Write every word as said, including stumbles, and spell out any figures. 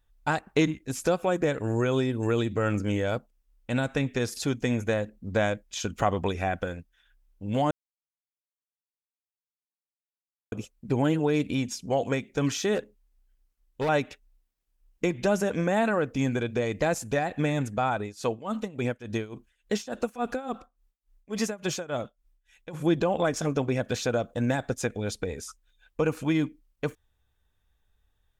I, it, stuff like that really, really burns me up. And I think there's two things that, that should probably happen. One, Dwayne Wade eats won't make them shit. Like, it doesn't matter at the end of the day. That's that man's body. So one thing we have to do is shut the fuck up. We just have to shut up. If we don't like something, we have to shut up in that particular space. But if we, if